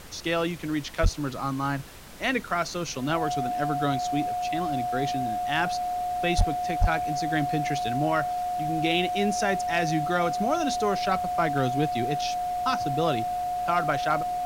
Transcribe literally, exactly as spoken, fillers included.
scale, you can reach customers online and across social networks with an ever-growing suite of channel integrations and apps, Facebook, TikTok, Instagram, Pinterest, and more. You can gain insights as you grow. It's more than a store. Shopify grows with you. It's possibility, powered by Shopify.